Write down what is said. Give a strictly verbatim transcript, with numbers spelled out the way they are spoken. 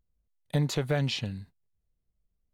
Intervention.